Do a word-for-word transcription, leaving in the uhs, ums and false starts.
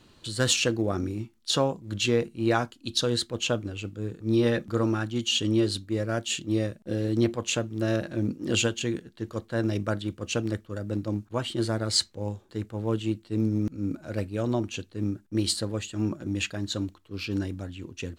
ze szczegółami, co, gdzie, jak i co jest potrzebne, żeby nie gromadzić, czy nie zbierać nie, niepotrzebne rzeczy, tylko te najbardziej potrzebne, które będą właśnie zaraz po tej powodzi tym regionom, czy tym miejscowościom, mieszkańcom, którzy najbardziej ucierpią.